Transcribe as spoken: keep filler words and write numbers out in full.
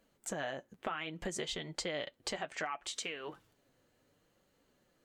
It's a fine position to, to have dropped to.